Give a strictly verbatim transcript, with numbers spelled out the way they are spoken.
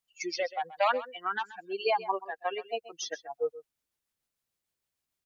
Josep Anton en una família molt catòlica i conservadora.